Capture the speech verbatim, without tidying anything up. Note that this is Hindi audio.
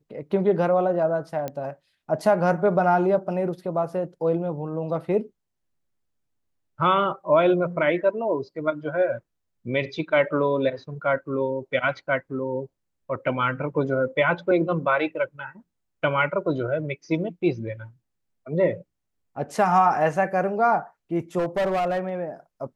क्योंकि घर वाला ज्यादा अच्छा रहता है। अच्छा, घर पे बना लिया पनीर, उसके बाद से ऑयल में भून लूंगा फिर। हाँ, ऑयल में फ्राई कर लो, उसके बाद जो है मिर्ची काट लो, लहसुन काट लो, प्याज काट लो, और टमाटर को जो है, प्याज को एकदम बारीक रखना है, टमाटर को जो है मिक्सी में पीस देना है, समझे। अच्छा हाँ, ऐसा करूंगा कि चॉपर वाले में